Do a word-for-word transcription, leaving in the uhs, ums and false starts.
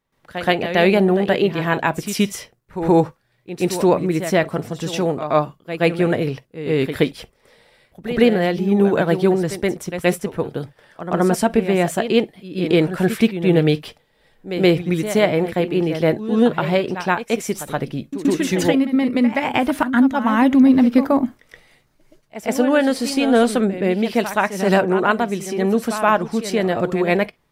omkring, at der jo ikke er nogen, der egentlig har en appetit på en stor militær konfrontation og regional øh, krig. Problemet er lige nu, at regionen er spændt til bristepunktet, og når man så bevæger sig ind i en konfliktdynamik med militære angreb ind i et land, uden at have en klar exit-strategi. Men, men hvad er det for andre veje, du mener, vi kan gå? Altså nu er jeg nødt til at sige noget, som Michael straks eller nogle andre vil sige, nu forsvarer du houthierne, og du anerkender